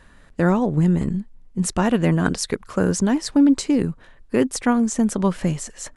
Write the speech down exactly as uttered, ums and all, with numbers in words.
They're all women. In spite of their nondescript clothes, nice women too. Good, strong, sensible faces.